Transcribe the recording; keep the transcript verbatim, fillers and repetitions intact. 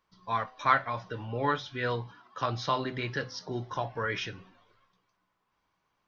are part of the Mooresville Consolidated School Corporation.